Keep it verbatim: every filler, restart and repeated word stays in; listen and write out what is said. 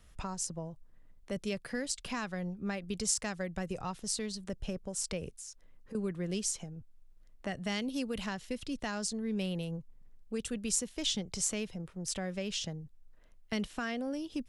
possible that the accursed cavern might be discovered by the officers of the Papal States, who would release him, that then he would have fifty thousand remaining, which would be sufficient to save him from starvation. And finally he